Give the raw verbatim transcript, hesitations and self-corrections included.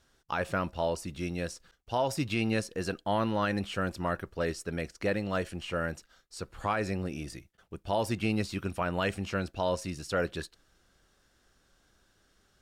I found Policy Genius. Policy Genius is an online insurance marketplace that makes getting life insurance surprisingly easy. With Policy Genius, you can find life insurance policies that start at just